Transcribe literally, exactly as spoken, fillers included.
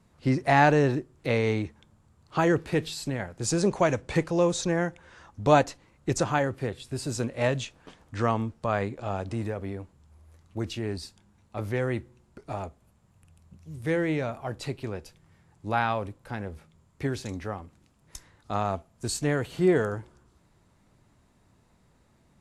he added a higher pitch snare. This isn't quite a piccolo snare, but it's a higher pitch. This is an Edge drum by uh, D W, which is a very, uh, very uh, articulate, loud, kind of piercing drum. Uh, the snare here